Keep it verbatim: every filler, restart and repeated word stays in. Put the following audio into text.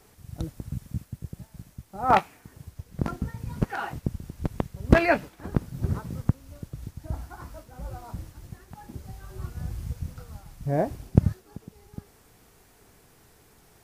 हाँ है